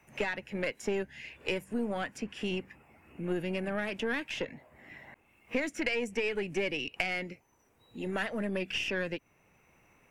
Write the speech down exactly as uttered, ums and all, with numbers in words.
got to commit to if we want to keep moving in the right direction. Here's today's Daily Ditty, and you might want to make sure that